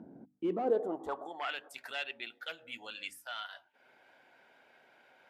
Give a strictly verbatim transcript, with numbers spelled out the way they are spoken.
ibadatun taqumu ala tikrar bil qalbi wal lisan